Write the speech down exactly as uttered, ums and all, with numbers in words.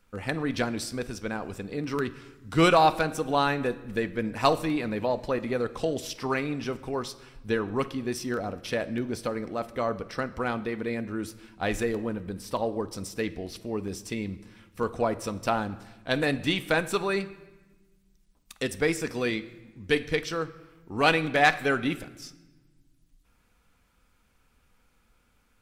Henry. Jonnu Smith has been out with an injury. Good offensive line that they've been healthy and they've all played together. Cole Strange, of course, their rookie this year out of Chattanooga, starting at left guard. But Trent Brown, David Andrews, Isaiah Wynn have been stalwarts and staples for this team for quite some time. And then defensively, it's basically big picture, running back their defense.